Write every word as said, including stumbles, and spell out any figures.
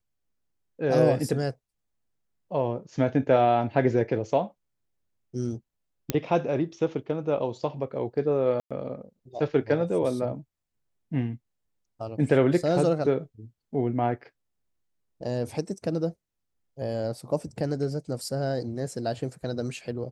اه، آه، انت بت... سمعت. اه سمعت انت عن حاجة زي كده صح؟ مم. ليك حد قريب سافر كندا او صاحبك او كده لا، سافر ما كندا اعرفش الصراحة. ولا؟ امم ما انت اعرفش، لو بس ليك انا عايز اقول لك على حد حاجة. قول معاك. آه، في حتة كندا. آه، ثقافة كندا ذات نفسها، الناس اللي عايشين في كندا مش حلوة.